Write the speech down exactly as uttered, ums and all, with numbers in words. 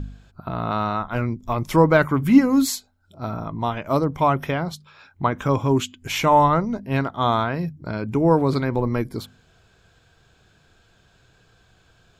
Uh, on, on Throwback Reviews, uh, my other podcast, my co-host Sean and I, uh, Dora wasn't able to make this